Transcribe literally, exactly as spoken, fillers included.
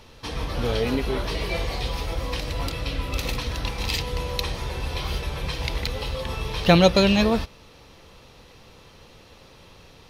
Nah, ini kok. Camera पकड़ने के बाद